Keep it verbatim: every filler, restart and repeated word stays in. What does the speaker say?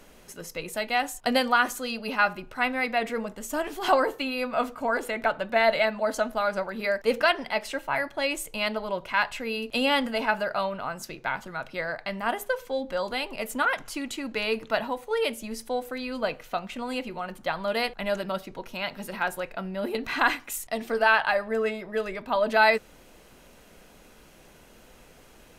the space, I guess. And then lastly, we have the primary bedroom with the sunflower theme. Of course, they've got the bed and more sunflowers over here. They've got an extra fireplace and a little cat tree, and they have their own ensuite bathroom up here. And that is the full building. It's not too, too big, but hopefully it's useful for you, like functionally, if you wanted to download it. I know that most people can't because it has like a million packs. And for that, I really, really apologize.